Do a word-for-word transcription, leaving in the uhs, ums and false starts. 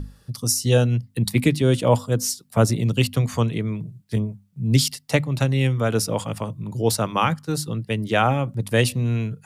interessieren, entwickelt ihr euch auch jetzt quasi in Richtung von eben den Nicht-Tech-Unternehmen, weil das auch einfach ein großer Markt ist? Und wenn ja, mit welchen